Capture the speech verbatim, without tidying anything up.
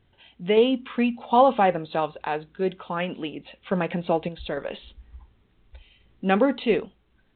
They pre-qualify themselves as good client leads for my consulting service. Number two,